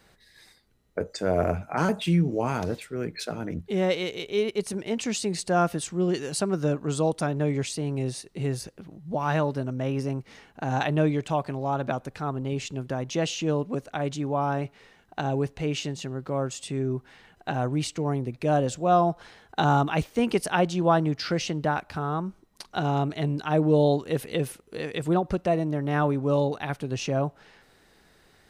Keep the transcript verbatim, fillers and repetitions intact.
But, uh, I G Y, that's really exciting. Yeah, it, it, it's some interesting stuff. It's really some of the results I know you're seeing is is wild and amazing. Uh, I know you're talking a lot about the combination of DigestShield with I G Y uh, with patients in regards to uh, restoring the gut as well. Um, I think it's I G Y nutrition dot com, um, and I will if if if we don't put that in there now, we will after the show.